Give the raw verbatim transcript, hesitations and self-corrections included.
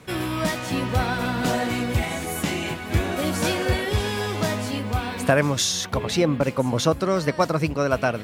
Estaremos, como siempre, con vosotros de cuatro a cinco de la tarde.